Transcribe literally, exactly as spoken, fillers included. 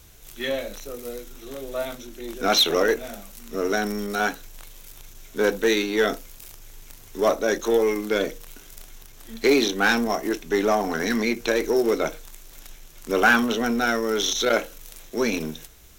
Yeah, so the, the little lambs would be... That's right. Now. Well, then uh, there'd be uh, what they called uh, his man, what used to be along with him. He'd take over the, the lambs when they was uh, weaned.